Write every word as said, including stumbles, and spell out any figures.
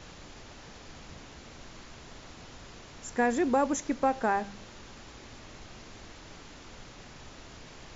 скажи бабушке пока